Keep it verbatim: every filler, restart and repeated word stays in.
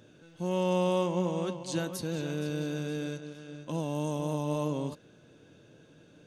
حجت